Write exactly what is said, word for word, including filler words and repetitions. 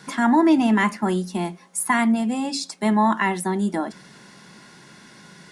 تمام نعمت‌هایی که سرنوشت به ما ارزانی داشت.